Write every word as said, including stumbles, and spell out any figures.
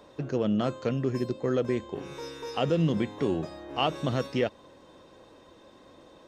ಮಾರ್ಗವನ್ನ ಕಂಡು ಹಿಡಿದುಕೊಳ್ಳಬೇಕು. ಅದನ್ನು ಬಿಟ್ಟು ಆತ್ಮಹತ್ಯೆ